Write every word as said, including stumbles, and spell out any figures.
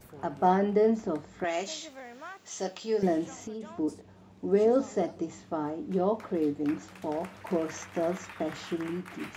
Abundance of fresh, succulent seafood will satisfy your cravings for coastal specialties.